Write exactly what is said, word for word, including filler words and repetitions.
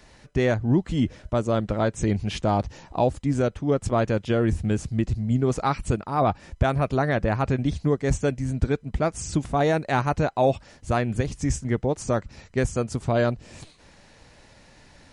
Der Rookie bei seinem dreizehnten Start auf dieser Tour, zweiter Jerry Smith mit minus achtzehn. Aber Bernhard Langer, der hatte nicht nur gestern diesen dritten Platz zu feiern, er hatte auch seinen sechzigsten Geburtstag gestern zu feiern.